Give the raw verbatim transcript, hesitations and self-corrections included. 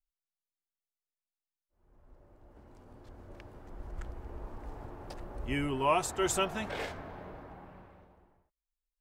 You lost or something?